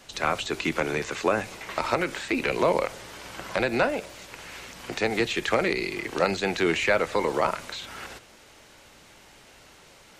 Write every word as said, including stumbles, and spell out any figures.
Tops still keep underneath the flag. A hundred feet or lower. And at night. When ten gets you twenty, runs into a shadow full of rocks.